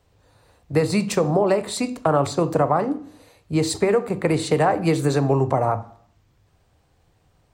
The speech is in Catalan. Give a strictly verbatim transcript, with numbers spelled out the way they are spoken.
Desitjo molt èxit en el seu treball i espero que creixerà i es desenvoluparà.